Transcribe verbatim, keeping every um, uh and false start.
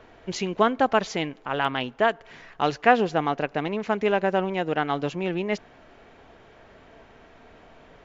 un cinquanta per cent, a la meitat, els casos de maltractament infantil a Catalunya durant el dos mil vint és